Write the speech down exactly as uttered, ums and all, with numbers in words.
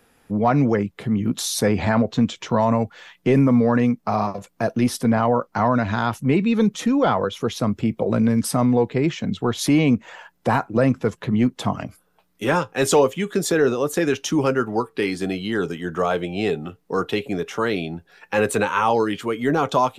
one-way commutes, say Hamilton to Toronto in the morning of at least an hour, hour and a half, maybe even two hours for some people. And in some locations, we're seeing that length of commute time. Yeah. And so if you consider that, let's say there's two hundred work days in a year that you're driving in or taking the train, and it's an hour each way, you're now talking